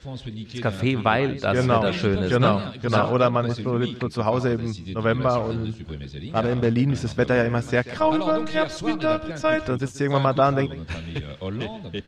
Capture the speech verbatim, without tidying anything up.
das Café, weil das genau, Wetter schön ist. Genau, ne? genau. Oder man ist nur, nur zu Hause im November und gerade in Berlin ist das Wetter ja immer sehr grau über Herbst, Winterzeit. Dann sitzt du irgendwann mal da und denkt,